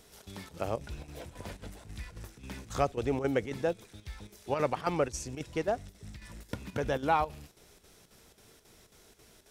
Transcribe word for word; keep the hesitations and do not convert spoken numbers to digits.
اهو. الخطوه دي مهمه جدا. وانا بحمر السميد كده بدلعه